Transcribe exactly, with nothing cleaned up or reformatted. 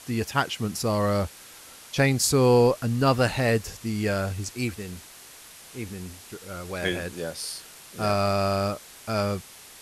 the attachments are a chainsaw, another head, the uh, his evening evening uh, wear head. Yes. Yeah. Uh, uh,